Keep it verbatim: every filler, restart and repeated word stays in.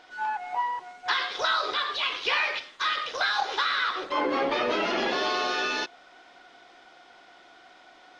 A close-up, you jerk! A close-up!